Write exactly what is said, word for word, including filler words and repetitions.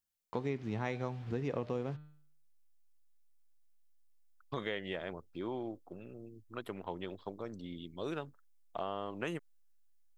Có game gì hay không? Giới thiệu cho tôi với. Có game gì vậy mà kiểu cũng nói chung hầu như cũng không có gì mới lắm. Ờ, nếu như